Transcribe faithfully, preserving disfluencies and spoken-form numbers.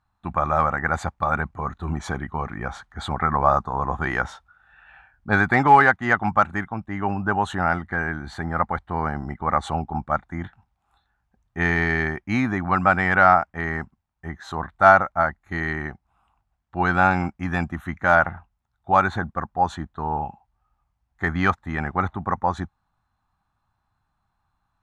tu palabra. Gracias, Padre, por tus misericordias, que son renovadas todos los días. Me detengo hoy aquí a compartir contigo un devocional que el Señor ha puesto en mi corazón compartir. Eh, y de igual manera eh, exhortar a que puedan identificar cuál es el propósito que Dios tiene, cuál es tu propósito